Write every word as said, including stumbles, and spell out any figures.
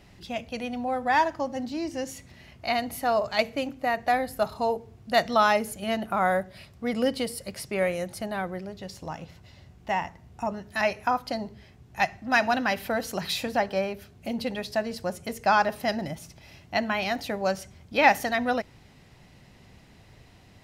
You can't get any more radical than Jesus. And so I think that there's the hope that lies in our religious experience, in our religious life. That um, I often, I, my, one of my first lectures I gave in gender studies was, is God a feminist? And my answer was, yes, and I'm really